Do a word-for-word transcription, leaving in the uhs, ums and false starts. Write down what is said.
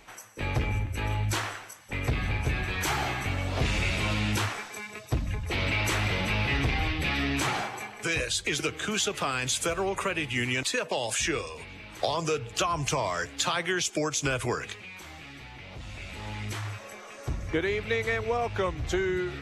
This is the Coosa Pines Federal Credit Union Tip-Off Show on the Domtar Tiger Sports Network. Good evening and welcome to